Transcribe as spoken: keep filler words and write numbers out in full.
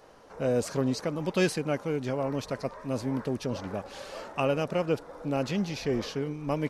schroniska, no bo to jest jednak działalność taka, nazwijmy to, uciążliwa. Ale naprawdę na dzień dzisiejszy mamy